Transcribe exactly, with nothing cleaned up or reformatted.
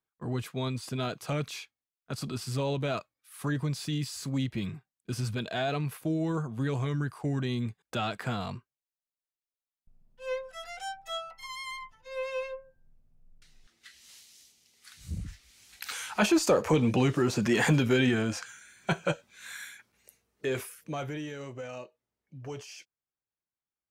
or which ones to not touch. That's what this is all about. Frequency sweeping. This has been Adam for real home recording dot com. I should start putting bloopers at the end of videos. If my video about which